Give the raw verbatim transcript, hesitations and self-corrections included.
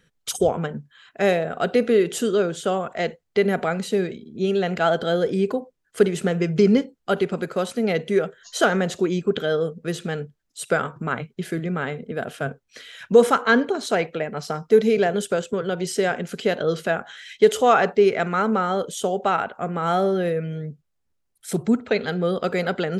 tror man. Øh, og det betyder jo så, at den her branche i en eller anden grad er drevet af ego, fordi hvis man vil vinde, og det er på bekostning af et dyr, så er man sgu ego-drevet, hvis man spørger mig, ifølge mig i hvert fald. Hvorfor andre så ikke blander sig, det er jo et helt andet spørgsmål, når vi ser en forkert adfærd. Jeg tror, at det er meget, meget sårbart og meget øhm, forbudt på en eller anden måde at gå ind og blande